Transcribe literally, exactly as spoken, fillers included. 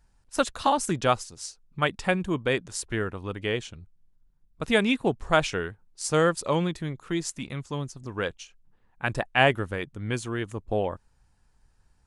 Such costly justice might tend to abate the spirit of litigation, but the unequal pressure serves only to increase the influence of the rich and to aggravate the misery of the poor.